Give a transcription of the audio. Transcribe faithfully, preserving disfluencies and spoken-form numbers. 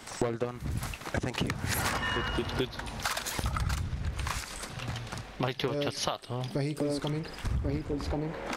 Well done. Thank you. Good, good, good. Might you uh, just sat, huh? Vehicle is coming. Vehicle is coming.